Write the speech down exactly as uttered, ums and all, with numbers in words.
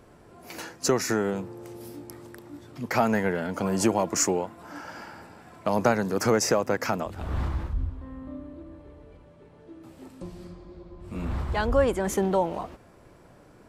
就是看那个人可能一句话不说，然后但是你就特别期待再看到他。嗯，杨哥已经心动了。